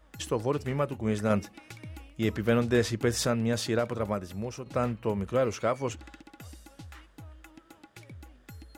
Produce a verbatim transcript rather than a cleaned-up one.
Στο βόρειο τμήμα του Queensland, οι επιβαίνοντες υπέστησαν μια σειρά από τραυματισμούς όταν το μικρό αεροσκάφος